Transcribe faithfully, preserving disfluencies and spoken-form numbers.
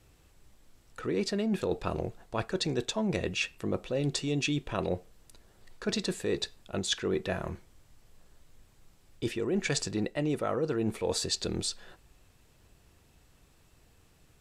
Create an infill panel by cutting the tongue edge from a plain T and G panel. Cut it to fit and screw it down. If you're interested in any of our other infloor systems,